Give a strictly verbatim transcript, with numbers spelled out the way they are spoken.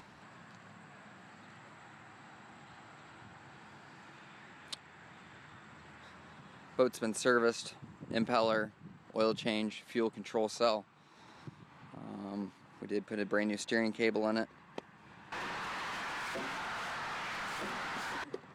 Boat's been serviced, impeller, oil change, fuel control cell. Um, we did put a brand new steering cable in it.